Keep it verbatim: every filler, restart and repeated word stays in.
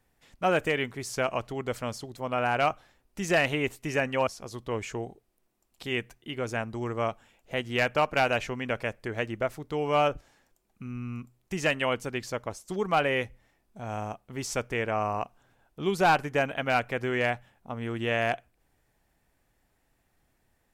Na de térjünk vissza a Tour de France útvonalára. tizenhét tizennyolc az utolsó két igazán durva hegyi etap, ráadásul mind a kettő hegyi befutóval. tizennyolcadik szakasz Tourmalet, visszatér a Luzardiden emelkedője, ami ugye